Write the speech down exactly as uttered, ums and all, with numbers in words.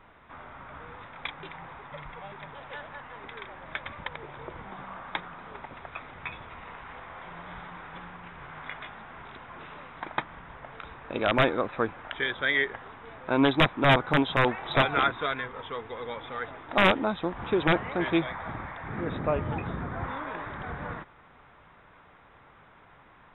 There you go, mate, I've got three. Cheers, thank you. And there's nothing, no other console stuff? Uh, no, that's, only, that's what I've got, I've got, sorry. Alright, that's all. Cheers, mate, thank Cheers, you. Mate. Your statements.